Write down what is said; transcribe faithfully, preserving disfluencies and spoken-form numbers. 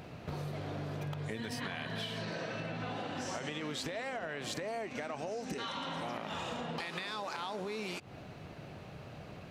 in the snatch. I mean, it was there. It was there. You got to hold it. Uh, and now Al Wee